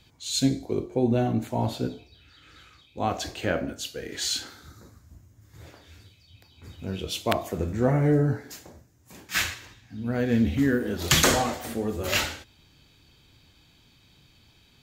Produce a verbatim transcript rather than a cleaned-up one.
Sink with a pull-down faucet. Lots of cabinet space. There's a spot for the dryer. And right in here is a spot for the